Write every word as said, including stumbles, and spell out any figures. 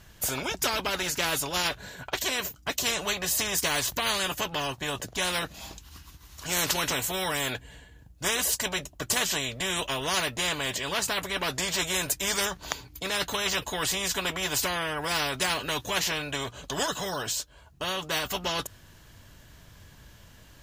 And we talk about these guys a lot. I can't I can't wait to see these guys finally on the football field together here in twenty twenty-four, and this could be potentially do a lot of damage. And let's not forget about D J Giddens either in that equation. Of course, he's going to be the starter without a doubt, no question, the, the workhorse of that football team.